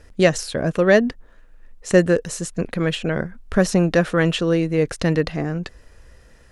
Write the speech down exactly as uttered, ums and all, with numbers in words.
"Yes, Sir Ethelred," said the Assistant Commissioner, pressing deferentially the extended hand.